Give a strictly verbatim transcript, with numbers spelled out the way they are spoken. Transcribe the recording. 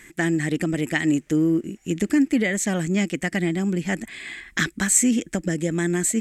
Dan hari kemerdekaan itu, itu kan tidak ada salahnya kita kadang-kadang melihat apa sih atau bagaimana sih